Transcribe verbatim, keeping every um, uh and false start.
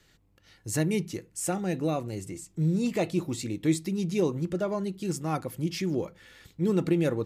Заметьте, самое главное здесь, никаких усилий. То есть ты не делал, не подавал никаких знаков, ничего. Ну, например, вот